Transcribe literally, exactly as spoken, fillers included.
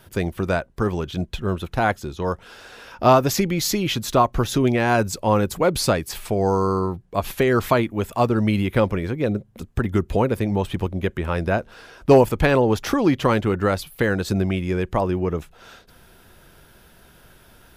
thing for that privilege in terms of taxes. Or uh, the C B C should stop pursuing ads on its websites for a fair fight with other media companies. Again, a pretty good point. I think most people can get behind that. Though if the panel was truly trying to address fairness in the media, they probably would have